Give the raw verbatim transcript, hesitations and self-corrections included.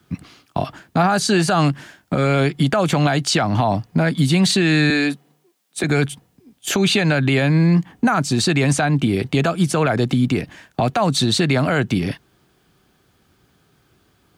好，那它事实上，呃，以道琼来讲哈，那已经是这个出现了连纳指是连三跌，跌到一周来的低点，好，道指是连二跌。